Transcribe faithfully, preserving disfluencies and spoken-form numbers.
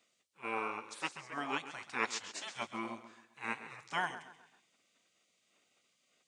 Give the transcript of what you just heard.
Uh, second, more likely to actually achieve a goal. And third,